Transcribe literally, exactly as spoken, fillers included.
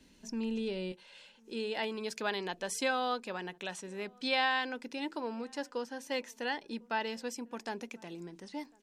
Mili, eh, y hay niños que van en natación, que van a clases de piano, que tienen como muchas cosas extra y para eso es importante que te alimentes bien.